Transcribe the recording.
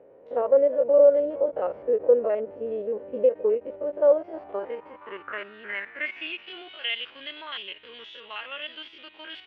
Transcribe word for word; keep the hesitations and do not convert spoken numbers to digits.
Жаба не заборонені отавською конвенцією, під якою підписалося сто тридцять три країни. Росії в цьому переліку немає, тому що варвари досі використовують